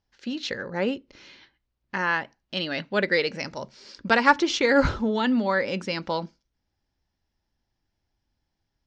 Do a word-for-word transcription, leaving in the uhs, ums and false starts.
feature, right? Uh, anyway, what a great example. But I have to share one more example